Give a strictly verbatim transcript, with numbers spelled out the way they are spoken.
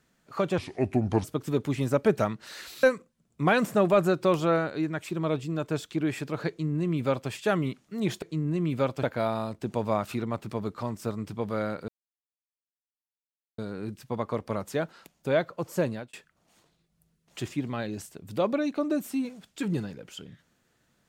chociaż o tą perspektywę później zapytam. Mając na uwadze to, że jednak firma rodzinna też kieruje się trochę innymi wartościami niż innymi wartościami, taka typowa firma, typowy koncern, typowe, typowa korporacja, to jak oceniać, czy firma jest w dobrej kondycji, czy w nie najlepszej?